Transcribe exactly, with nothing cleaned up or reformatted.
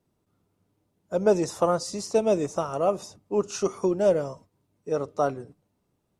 Ama di tefransist ama di taɛrabt ur ttcuḥḥun ara iṛeṭṭalen.